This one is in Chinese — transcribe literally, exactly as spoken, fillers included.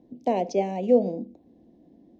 大家用